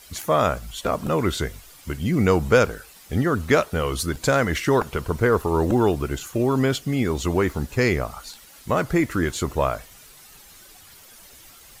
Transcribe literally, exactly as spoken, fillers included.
It's fine, stop noticing, but you know better. And your gut knows that time is short to prepare for a world that is four missed meals away from chaos. My Patriot Supply.